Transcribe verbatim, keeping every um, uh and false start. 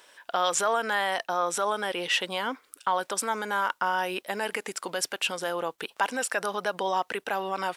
zelené, zelené riešenia, ale to znamená aj energetickú bezpečnosť Európy. Partnerská dohoda bola pripravovaná